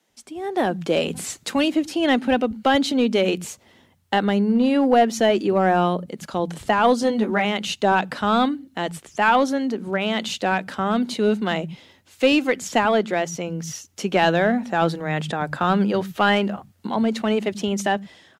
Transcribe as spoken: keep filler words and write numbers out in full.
Stand-up dates. twenty fifteen, I put up a bunch of new dates at my new website U R L. It's called thousand ranch dot com. That's thousand ranch dot com. Two of my favorite salad dressings together, thousand ranch dot com. You'll find all my twenty fifteen stuff.